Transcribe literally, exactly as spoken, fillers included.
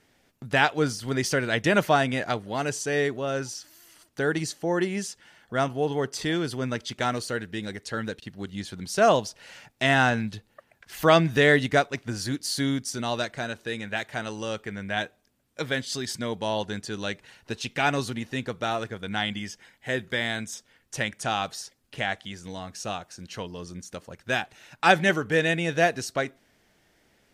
that was when they started identifying it. I want to say it was thirties, forties, around World War Two is when like Chicano started being like a term that people would use for themselves. And from there, you got like the zoot suits and all that kind of thing and that kind of look. And then that eventually snowballed into like the Chicanos when you think about like of the nineties, headbands, tank tops, khakis and long socks and cholos and stuff like that. I've never been any of that, despite